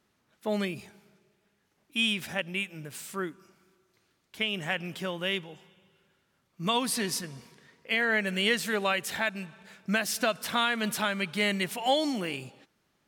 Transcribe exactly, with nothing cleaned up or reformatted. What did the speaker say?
If only Eve hadn't eaten the fruit, Cain hadn't killed Abel, Moses and Aaron and the Israelites hadn't messed up time and time again. If only